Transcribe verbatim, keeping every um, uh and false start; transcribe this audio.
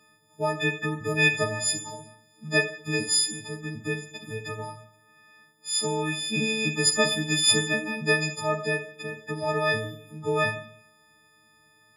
Wanted to donate a bicycle, Netflix, little bit later on. So he discussed with his children and then he thought that uh, tomorrow I'll go and